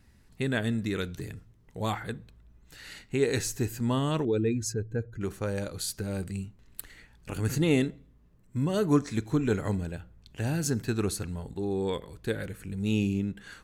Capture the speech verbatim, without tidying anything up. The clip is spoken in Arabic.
هنا عندي ردين. واحد، هي استثمار وليس تكلفة يا أستاذي. رقم اثنين، ما قلت لكل العملاء لازم تدرس الموضوع وتعرف لمين